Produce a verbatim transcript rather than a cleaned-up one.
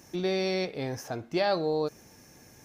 en Santiago,